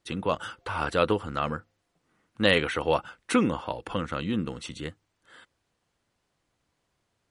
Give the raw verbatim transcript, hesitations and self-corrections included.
情况大家都很纳闷。那个时候啊，正好碰上运动期间，